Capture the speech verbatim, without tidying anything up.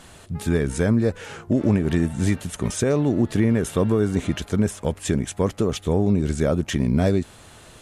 dve zemlje u univerzitetskom selu u trinaest obaveznih i četrnaest opcionih sportova, što ovu univerzijadu čini najveći